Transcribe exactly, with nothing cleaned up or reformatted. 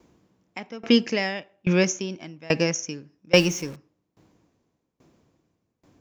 Atopiclair, Eucerin and Vagisil. Vagisil.